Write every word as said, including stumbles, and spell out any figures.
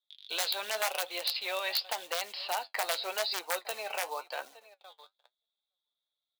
La zona de radiació és tan densa que les ones hi boten i reboten.